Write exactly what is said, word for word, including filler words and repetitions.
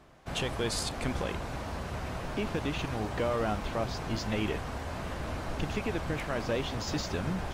Checklist complete. If additional go-around thrust is needed, configure the pressurization system